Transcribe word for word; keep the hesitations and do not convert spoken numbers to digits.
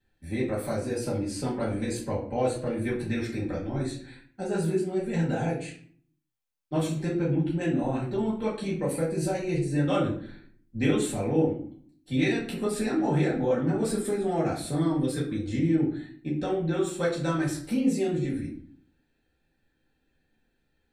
Veio para fazer essa missão, para viver esse propósito, para viver o que Deus tem para nós, mas às vezes não é verdade. Nosso tempo é muito menor. Então eu estou aqui, profeta Isaías, dizendo, olha, Deus falou que, é, que você ia morrer agora, mas você fez uma oração, você pediu, então Deus vai te dar mais quinze anos de vida.